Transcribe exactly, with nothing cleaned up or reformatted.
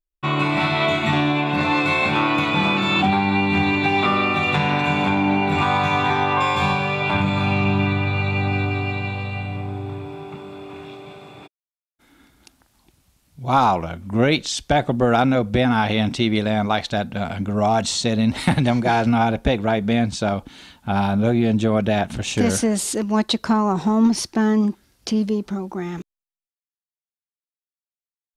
Wow, a great speckled bird. I know Ben out here in T V land likes that uh, garage setting. Them guys know how to pick, right, Ben? So uh, I know you enjoyed that for sure. This is what you call a homespun T V program.